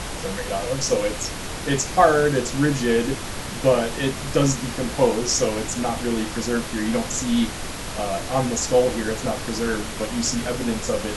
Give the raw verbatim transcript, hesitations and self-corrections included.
So it's it's hard, it's rigid, but it does decompose, so it's not really preserved here. You don't see uh, on the skull here, it's not preserved, but you see evidence of it